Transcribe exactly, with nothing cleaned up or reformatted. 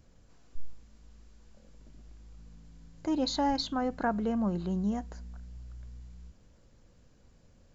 ты решаешь мою проблему или нет